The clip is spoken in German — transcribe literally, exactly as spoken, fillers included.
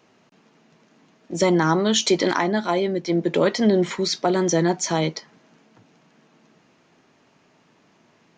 Sein Name steht in einer Reihe mit den bedeutenden Fußballern seiner Zeit.